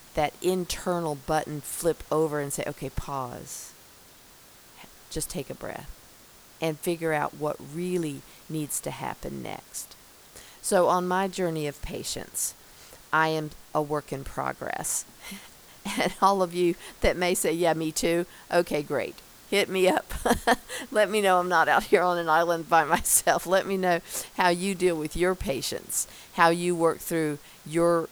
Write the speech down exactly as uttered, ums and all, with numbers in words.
that internal button flip over and say, okay, pause. Just take a breath and figure out what really needs to happen next. So on my journey of patience, I am a work in progress. And all of you that may say, yeah, me too, okay, great. Hit me up. Let me know I'm not out here on an island by myself. Let me know how you deal with your patience, how you work through your